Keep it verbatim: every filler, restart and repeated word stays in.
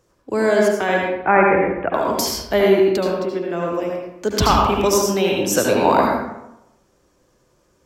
Whereas I, I don't. I don't even know, like, the top people's names anymore.